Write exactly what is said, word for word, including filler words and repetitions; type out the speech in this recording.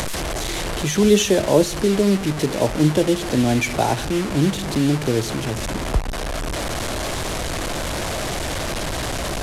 Die schulische Ausbildung bietet auch Unterricht der neuen Sprachen und den Naturwissenschaften.